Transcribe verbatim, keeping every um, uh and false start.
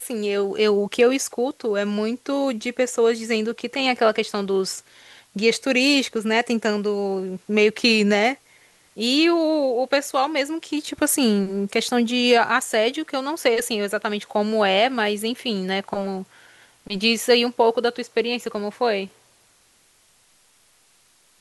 assim, eu, eu, o que eu escuto é muito de pessoas dizendo que tem aquela questão dos guias turísticos, né? Tentando meio que, né? E o, o pessoal mesmo que, tipo assim, questão de assédio, que eu não sei, assim, exatamente como é, mas enfim, né? Como... Me diz aí um pouco da tua experiência, como foi?